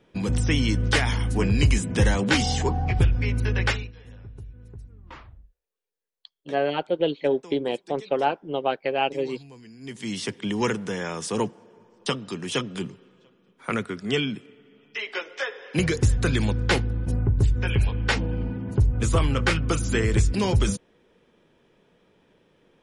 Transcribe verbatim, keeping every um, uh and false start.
La data del seu primer consolat no va quedar registrada. نظامنا بالبزير سنوبز